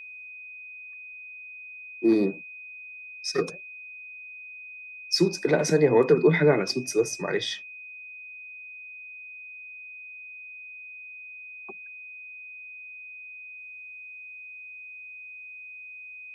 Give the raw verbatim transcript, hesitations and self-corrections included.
امم صدق. سوتس، لا ثانية، هو انت بتقول حاجة على سوتس بس معلش.